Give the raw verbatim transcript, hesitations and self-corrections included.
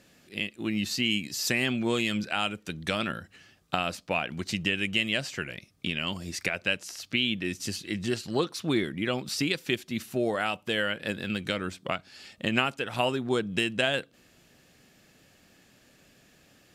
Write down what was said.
when you see Sam Williams out at the gunner uh, spot, which he did again yesterday. You know, he's got that speed. It's just it just looks weird. You don't see a fifty-four out there in, in the gunner spot. And not that Hollywood did that.